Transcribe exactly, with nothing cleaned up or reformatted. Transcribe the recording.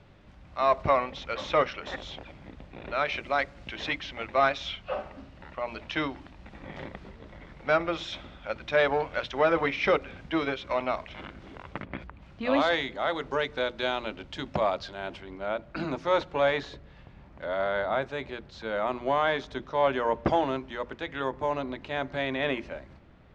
our opponents as socialists. And I should like to seek some advice from the two members at the table as to whether we should do this or not. I, I would break that down into two parts in answering that. In the first place, uh, I think it's uh, unwise to call your opponent, your particular opponent in the campaign, anything.